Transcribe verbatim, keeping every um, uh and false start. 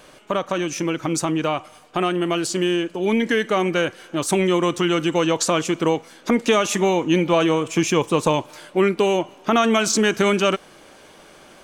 허락하여 주심을 감사합니다. 하나님의 말씀이 또 온 교회 가운데 성령으로 들려지고 역사할 수 있도록 함께 하시고 인도하여 주시옵소서. 오늘 또 하나님 말씀의 대언자를